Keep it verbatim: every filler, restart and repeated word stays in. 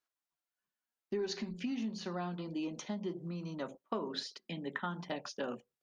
There is confusion surrounding the intended meaning of "post" in the context of